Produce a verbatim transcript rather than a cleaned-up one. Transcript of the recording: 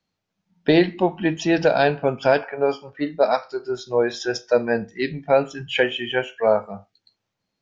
Bale publizierte ein von Zeitgenossen vielbeachtetes Neues Testament, ebenfalls in tschechischer Sprache.